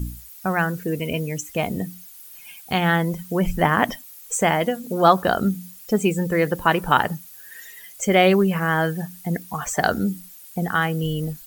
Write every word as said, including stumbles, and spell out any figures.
around food and in your skin. And with that said, welcome to season three of the Potty Pod. Today we have an awesome, and I mean